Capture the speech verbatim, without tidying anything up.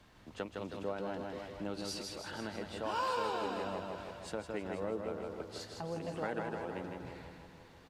Jumped on the dry line, and there was a six-foot hammerhead shark circling, uh, circling the rowboat. I wouldn't have incredible. I mean,